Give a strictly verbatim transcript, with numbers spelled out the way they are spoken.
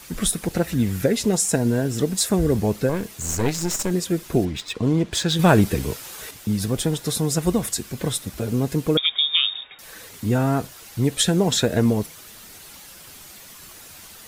po prostu potrafili wejść na scenę, zrobić swoją robotę, zejść ze sceny i sobie pójść. Oni nie przeżywali tego. I zobaczyłem, że to są zawodowcy. Po prostu na tym polega. Ja nie przenoszę emocji.